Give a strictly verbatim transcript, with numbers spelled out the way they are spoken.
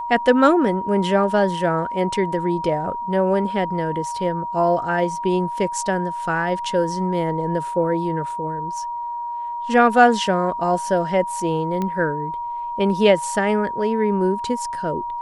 At the moment when Jean Valjean entered the redoubt, no one had noticed him, all eyes being fixed on the five chosen men in the four uniforms. Jean Valjean also had seen and heard, and he had silently removed his coat